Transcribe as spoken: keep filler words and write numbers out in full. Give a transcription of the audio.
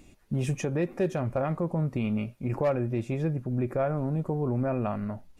Gli succedette Gianfranco Contini, il quale decise di pubblicare un unico volume all'anno.